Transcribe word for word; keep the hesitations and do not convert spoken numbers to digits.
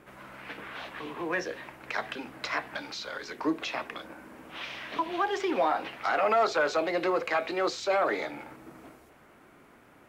Who, who is it? Captain Tapman, sir. He's a group chaplain. Well, what does he want? I don't know, sir. Something to do with Captain Yossarian.